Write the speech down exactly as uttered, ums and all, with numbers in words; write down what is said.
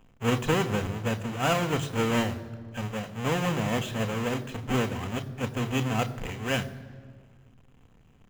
They told them that the isle was their own, and that no one else had a right to build on it if they did not pay rent.